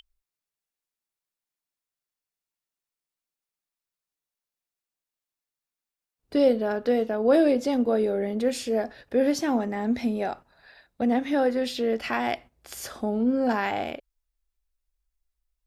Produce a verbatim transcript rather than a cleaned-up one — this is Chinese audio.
对的，对的，我有也见过有人就是，比如说像我男朋友，我男朋友就是他从来